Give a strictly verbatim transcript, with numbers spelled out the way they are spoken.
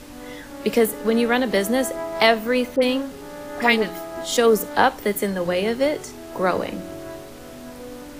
Because when you run a business, everything kind of shows up that's in the way of it growing.